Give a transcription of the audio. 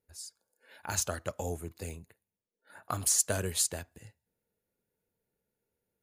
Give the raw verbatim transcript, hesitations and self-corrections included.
I start to overthink. I'm stutter stepping.